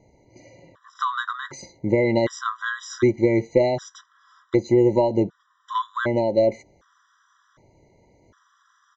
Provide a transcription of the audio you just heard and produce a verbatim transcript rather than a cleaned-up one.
Very nice. Speak very fast. Gets rid of all the and all that.